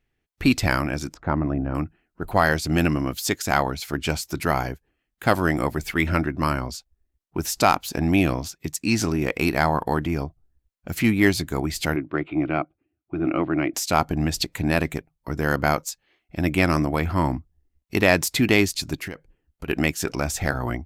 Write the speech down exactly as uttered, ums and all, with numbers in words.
P-Town, as it's commonly known, requires a minimum of six hours for just the drive, covering over three hundred miles. With stops and meals, it's easily an eight-hour ordeal. A few years ago, we started breaking it up with an overnight stop in Mystic, Connecticut, or thereabouts, and again on the way home. It adds two days to the trip, but it makes it less harrowing.